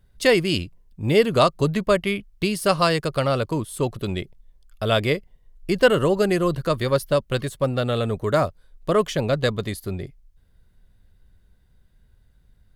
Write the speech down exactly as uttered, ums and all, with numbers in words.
HIV నేరుగా కొద్దిపాటి T సహాయక కణాలకు సోకుతుంది, అలాగే ఇతర రోగనిరోధక వ్యవస్థ ప్రతిస్పందనలను కూడా పరోక్షంగా దెబ్బతీస్తుంది.